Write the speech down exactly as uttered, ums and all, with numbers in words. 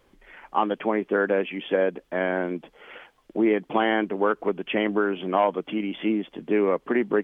on the twenty-third, as you said, and we had planned to work with the chambers and all the T D Cs to do a pretty